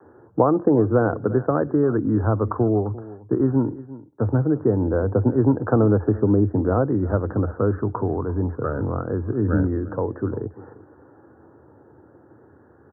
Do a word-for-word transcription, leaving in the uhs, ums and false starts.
One thing is that, but this idea that you have a call that isn't, doesn't have an agenda, doesn't isn't a kind of an official meeting, but the idea you have a kind of social call is interesting, right? Is, is right. new culturally.